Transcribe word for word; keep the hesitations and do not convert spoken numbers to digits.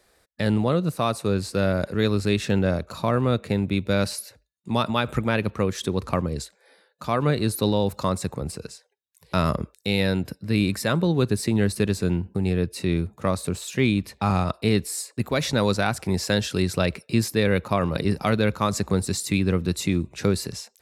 And one of the thoughts was the realization that karma can be best, my, my pragmatic approach to what karma is. Karma is the law of consequences. Um, and the example with the senior citizen who needed to cross the street, uh, it's the question I was asking essentially is like, is there a karma? Is, are there consequences to either of the two choices?